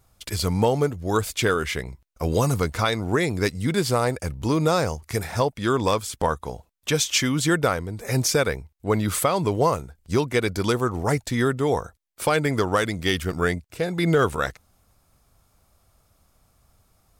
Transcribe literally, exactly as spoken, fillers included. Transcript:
is a moment worth cherishing. A one-of-a-kind ring that you design at Blue Nile can help your love sparkle. Just choose your diamond and setting. When you've found the one, you'll get it delivered right to your door. Finding the right engagement ring can be nerve-wracking.